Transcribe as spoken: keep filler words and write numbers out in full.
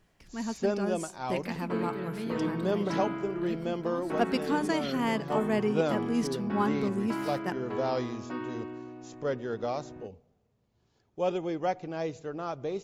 My husband Send does them out. think I have a lot more free time. Remember, help them to remember. But because I had already at least one belief reflect that your values and to spread your gospel, whether we recognize it or not, basically.